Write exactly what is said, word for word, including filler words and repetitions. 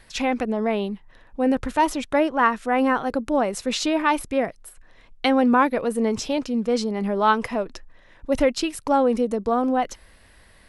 Tramp in the Rain, when the professor's great laugh rang out like a boy's for sheer high spirits, and when Margaret was an enchanting vision in her long coat, with her cheeks glowing through the blown wet